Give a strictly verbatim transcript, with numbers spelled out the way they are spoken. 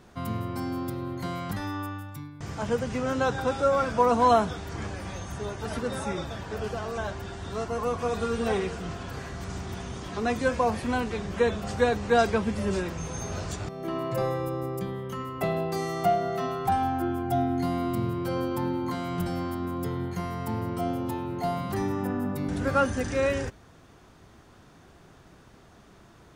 আসলে তো জীবনের লক্ষ্য তো অনেক বড় হওয়া, তো চেষ্টা করছি, আল্লাহ করার সুযোগ হয়ে গেছি। আমি একজন প্রফেশনাল গ্রাফিক ডিজাইনার। ছোটকাল থেকে